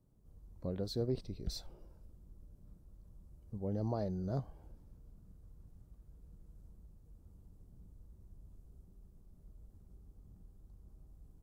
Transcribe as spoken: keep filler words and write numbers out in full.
Weil das ja wichtig ist. Wir wollen ja meinen, ne?